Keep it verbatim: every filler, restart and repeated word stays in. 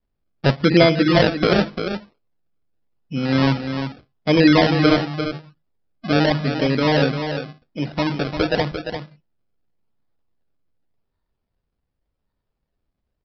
فاستدلال باللفظ هل اللفظ ينافي الدلالات الخمس الكبرى؟